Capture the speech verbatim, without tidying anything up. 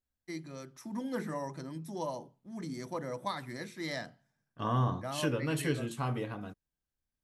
这个初中的时候可能做物理或者化学实验，啊，然后是的，那确实这个这个差别还蛮。